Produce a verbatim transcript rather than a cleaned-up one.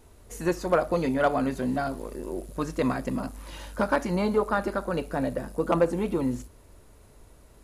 size sobola kunyonyola wano zonna kuzitematema kakati nendyoka nteekako ne Canada kwegamba zi regions